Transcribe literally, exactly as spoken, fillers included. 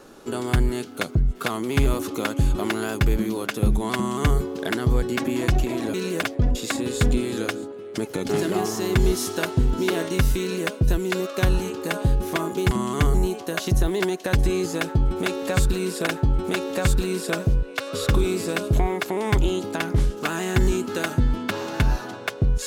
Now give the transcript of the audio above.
My nigga, call me off guard. I'm like, baby, what a guan. And nobody be a killer. She says killer. Make a tell me say mister, me a the feel ya. Tell me make a liquor, for me Nita. She tell me make a teaser, make a pleaser, make a pleaser, squeeze her, pum pum eater, buy Anita.